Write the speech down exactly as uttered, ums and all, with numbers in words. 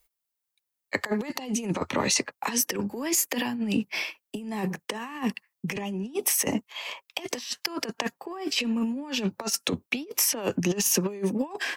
Как бы это один вопросик. А с другой стороны, иногда границы — это что-то такое, чем мы можем поступиться для своего